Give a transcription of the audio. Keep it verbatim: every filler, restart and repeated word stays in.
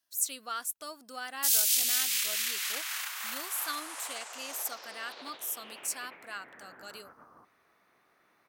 श्रीवास्तवद्वारा रचना गरिएको यो साउन्डट्र्याकले सकारात्मक समीक्षा प्राप्त गर्यो।